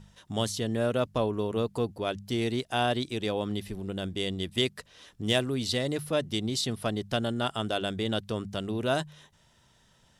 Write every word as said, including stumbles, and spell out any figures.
Monseigneur Paulo Rocco Gualtieri ary ireo amin'ny fivondronam-ben'ny évêque. Mialoha izay nefa dia nisy mifanetanana andalam-be natao amin'ny tanora